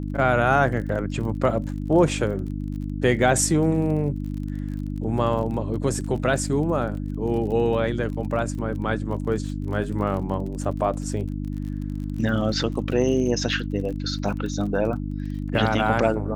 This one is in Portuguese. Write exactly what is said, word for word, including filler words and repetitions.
Caraca, cara, tipo, pra, poxa, pegasse um, uma, uma, você comprasse uma, ou, ou ainda comprasse mais, mais de uma coisa, mais de uma, uma- um sapato assim. Não, eu só comprei essa chuteira, que eu só tava precisando dela. Eu já tinha Caraca, comprado mano.